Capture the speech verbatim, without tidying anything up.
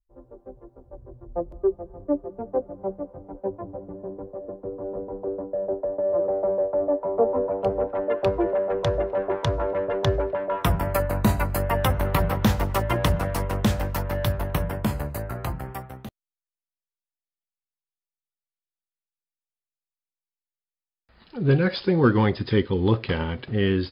The next thing we're going to take a look at is